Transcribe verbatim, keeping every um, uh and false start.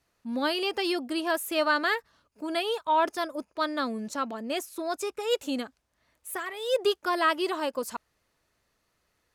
मैले त यो गृह सेवामा कुनै अड्चन उत्पन्न हुन्छ भन्ने सोचेकै थिइनँ। साह्रै दिक्क लागिरहेको छ।